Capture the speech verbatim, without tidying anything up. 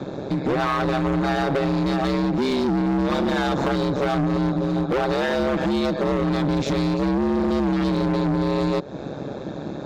يعلم ما بين أيديهم وما خلفهم ولا يحيطون بشيء من علمه